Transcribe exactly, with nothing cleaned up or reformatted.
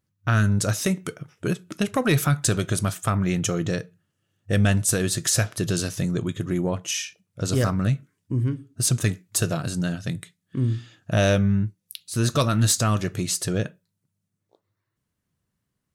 And I think there's probably a factor because my family enjoyed it. It meant that it was accepted as a thing that we could rewatch as a yeah. family. Mm-hmm. There's something to that, isn't there, I think? Mm. Um, so there's got that nostalgia piece to it.